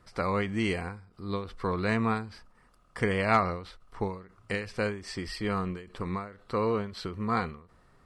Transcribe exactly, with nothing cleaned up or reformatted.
Hasta hoy día, los problemas creados por esta decisión de tomar todo en sus manos